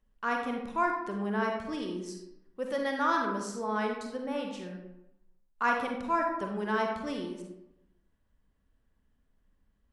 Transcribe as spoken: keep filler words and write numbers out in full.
I can part them when I please, with an anonymous line to the major. I can part them when I please.